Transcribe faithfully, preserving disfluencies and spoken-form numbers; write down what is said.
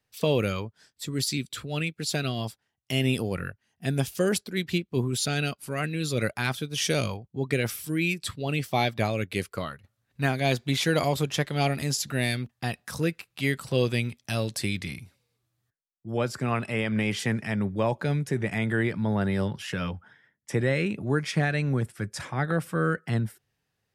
photo to receive twenty percent off any order. And the first three people who sign up for our newsletter after the show will get a free twenty-five dollars gift card. Now, guys, be sure to also check them out on Instagram at Click Gear Clothing L T D. What's going on, A M Nation, and welcome to the Angry Millennial Show. Today, we're chatting with photographer and